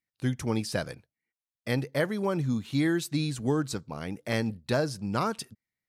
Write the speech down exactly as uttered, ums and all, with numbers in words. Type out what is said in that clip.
through twenty-seven. And everyone who hears these words of mine and does not